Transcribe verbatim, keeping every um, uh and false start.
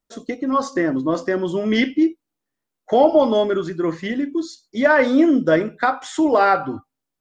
o que, que nós temos? Nós temos um M I P com monômeros hidrofílicos e ainda encapsulado